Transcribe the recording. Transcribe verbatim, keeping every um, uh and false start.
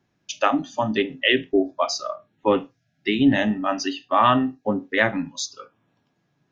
stammt von den Elbhochwasser, vor denen man sich wahren und bergen musste.